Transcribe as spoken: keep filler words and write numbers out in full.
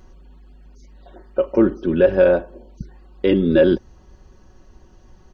فقلت لها إن